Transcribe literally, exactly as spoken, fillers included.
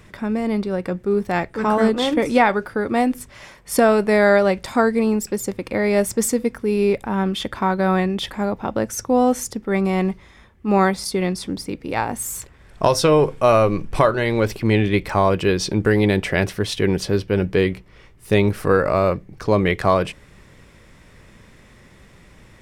come in and do like a booth at college. Recruitments? Yeah, recruitments. So they're like targeting specific areas, specifically um, Chicago and Chicago public schools, to bring in more students from C P S. Also, um, partnering with community colleges and bringing in transfer students has been a big thing for uh, Columbia College.